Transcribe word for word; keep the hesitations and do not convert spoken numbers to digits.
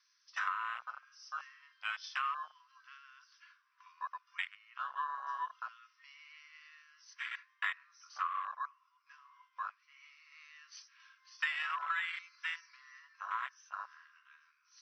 加深的小日不会让我 miss and the sorrow no one is still rings in midnight silence.